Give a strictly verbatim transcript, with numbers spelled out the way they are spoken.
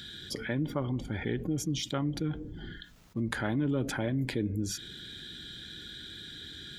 aus einfachen Verhältnissen stammte und keine Lateinkenntnisse